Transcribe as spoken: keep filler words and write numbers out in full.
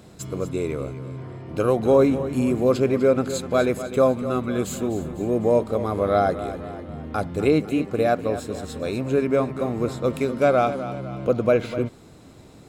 дерева. Другой и его же ребенок спали в темном лесу, в глубоком овраге, а третий прятался со своим же ребенком в высоких горах под большим